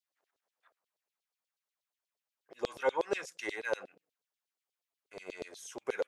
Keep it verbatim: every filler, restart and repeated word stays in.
Los dragones que eran eh, súper